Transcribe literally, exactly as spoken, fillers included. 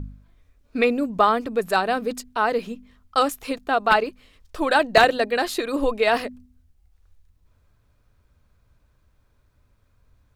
ਮੈਨੂੰ ਬਾਂਡ ਬਾਜ਼ਾਰਾਂ ਵਿੱਚ ਆ ਰਹੀ ਅਸਥਿਰਤਾ ਬਾਰੇ ਥੋੜ੍ਹਾ ਡਰ ਲੱਗਣਾ ਸ਼ੁਰੂ ਹੋ ਗਿਆ ਹੈ।